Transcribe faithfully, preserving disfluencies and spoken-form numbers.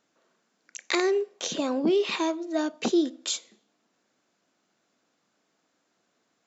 And can we have the peach?